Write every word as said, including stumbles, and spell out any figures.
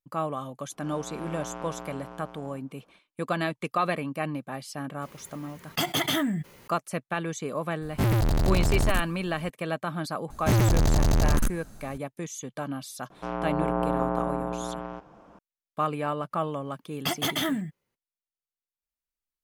Kaula-aukosta nousi ylös poskelle tatuointi, joka näytti kaverin kännipäissään raapustamalta. Katse pälysi ovelle, kuin sisään millä hetkellä tahansa uhkaisi syöksättää hyökkääjä pyssy tanassa tai nyrkkirauta ojossa. Paljaalla kallolla kiilsi.